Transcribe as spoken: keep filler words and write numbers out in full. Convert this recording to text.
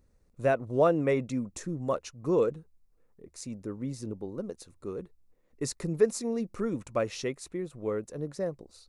That one may do too much good, exceed the reasonable limits of good, is convincingly proved by Shakespeare's words and examples.